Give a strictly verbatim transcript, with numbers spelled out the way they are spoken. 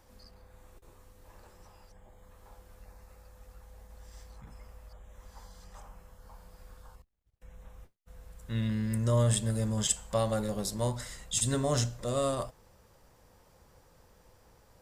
Hmm, non, je ne les mange pas malheureusement. Je ne mange pas.